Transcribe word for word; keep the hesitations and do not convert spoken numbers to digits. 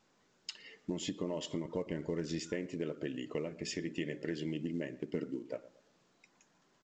Non si conoscono copie ancora esistenti della pellicola, che si ritiene presumibilmente perduta.